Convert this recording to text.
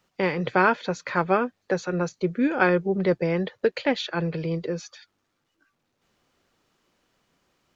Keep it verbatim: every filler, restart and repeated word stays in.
Er entwarf das Cover, das an das Debütalbum der Band The Clash angelehnt ist.